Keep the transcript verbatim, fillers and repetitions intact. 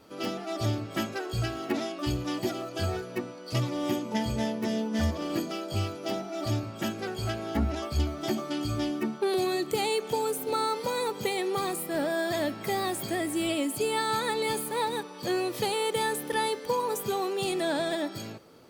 Multe ai pus, mama, pe masă, că astăzi e zi aleasă. În fereastră ai pus lumină